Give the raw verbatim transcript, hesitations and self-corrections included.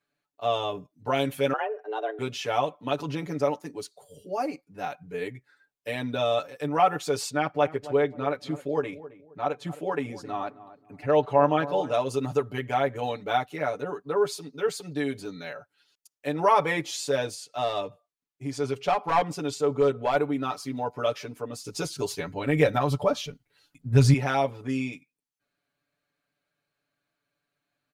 Uh, Brian Finner, another good shout. Michael Jenkins, I don't think was quite that big. And uh, and Roderick says, snap like a twig, not at two forty. Not at two forty, he's not. And Carol Carmichael, that was another big guy going back. Yeah, there there were some there's some dudes in there. And Rob H says, uh, he says, if Chop Robinson is so good, why do we not see more production from a statistical standpoint? Again, that was a question. Does he have the